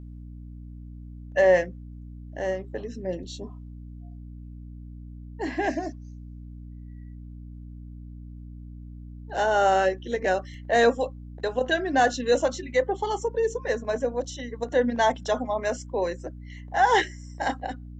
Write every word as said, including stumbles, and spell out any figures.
É, é, infelizmente. Ai, que legal. É, eu vou, eu vou terminar de ver, eu só te liguei pra falar sobre isso mesmo, mas eu vou te, eu vou terminar aqui de arrumar minhas coisas.